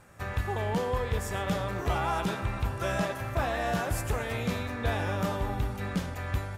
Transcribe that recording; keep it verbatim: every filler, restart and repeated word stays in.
Oh, yes, I'm riding that fast train.